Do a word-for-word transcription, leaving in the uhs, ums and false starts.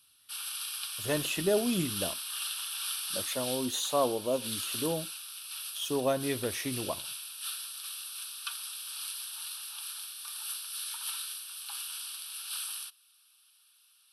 d aneklaw i yella, maca ur yessaweḍ ad yeklu s uɣanib acinwa.